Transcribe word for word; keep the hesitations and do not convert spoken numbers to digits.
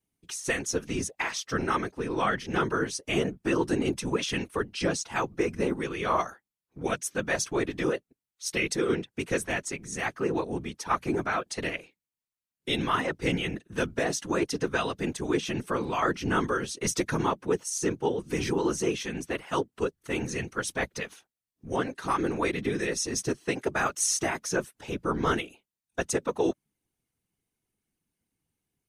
make sense of these astronomically large numbers and build an intuition for just how big they really are. What's the best way to do it? Stay tuned, because that's exactly what we'll be talking about today. In my opinion, the best way to develop intuition for large numbers is to come up with simple visualizations that help put things in perspective. One common way to do this is to think about stacks of paper money. A typical